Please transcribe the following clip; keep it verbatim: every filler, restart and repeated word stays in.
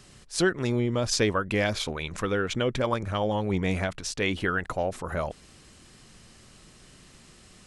Certainly we must save our gasoline, for there is no telling how long we may have to stay here and call for help.